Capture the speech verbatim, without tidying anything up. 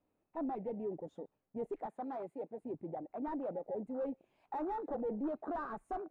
taba dwadi nkoso ye sika sama ye se ye pese ye pejam enya de ye be ko nti we enya nkomedie kura asam